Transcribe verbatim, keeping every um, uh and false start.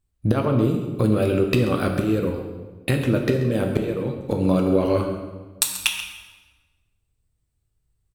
Dako-ni onywalo lutino abiro ento latin me abiro ongol woko.